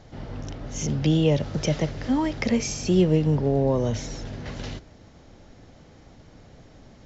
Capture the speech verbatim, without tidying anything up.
сбер, у тебя такой красивый голос.